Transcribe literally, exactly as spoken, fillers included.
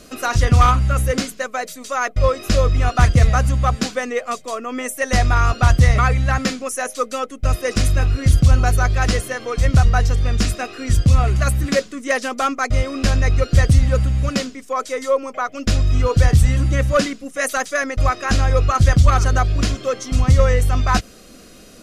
Sachet noir, dans ces Mister Vibe sous vibe, oh it's so bien baquem. Badou pas pour venir encore, non mais c'est les mains en bataille. Marie la même conseil slogan, tout en c'est juste un crise. Prendre bas saccade et c'est vol, m'ba pas chance même juste un crise. Prendre la style ret tout vierge en bam bagay ou non nèg yo perdu. Yo tout connaît m'pi fort que yo, moi par contre pour qui yo perdu. Tout gain folie pour faire ça faire, mais toi canan yo pas fait poids. Chada pour tout au timon yo et ça m'bat.